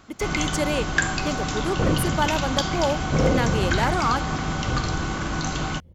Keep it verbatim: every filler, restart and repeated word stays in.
பிடிச்ச டீச்சரே எங்க புது பிரின்சிபாலா வந்தப்போ நாங்க எல்லாரும்